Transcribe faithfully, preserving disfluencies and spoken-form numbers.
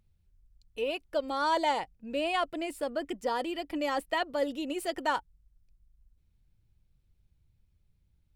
एह् कमाल ऐ! में अपने सबक जारी रक्खने आस्तै बलगी निं सकदा।